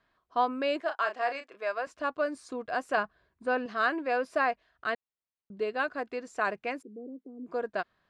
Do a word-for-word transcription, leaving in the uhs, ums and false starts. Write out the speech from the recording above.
हो मेघ आधारीत वेवस्थापन सूट आसा जो ल्हान वेवसाय आनी उद्देगां खातीर सारकेंच बरो काम करता.